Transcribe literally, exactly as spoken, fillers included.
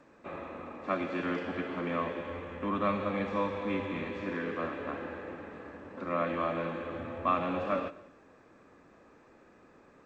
자기 죄를 고백하며 요르단강에서 그에게 세례를 받았다. 그러나 요한은 많은 사